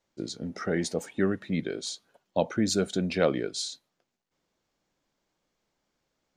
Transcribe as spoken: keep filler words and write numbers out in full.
and praised of Euripides are preserved in Gellius.